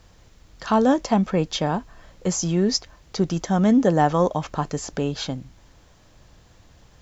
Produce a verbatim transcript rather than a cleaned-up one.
colour temperature is used to determine the level of participation